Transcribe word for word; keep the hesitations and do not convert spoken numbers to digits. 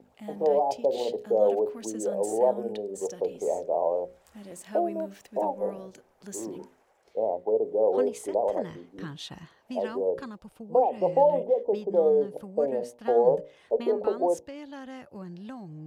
And I teach a lot of courses on sound studies. That is how we move through the world listening. Har ni sett henne kanske? Vid Raukarna på Fårö eller vid någon Fåröstrand med en bandspelare och en lång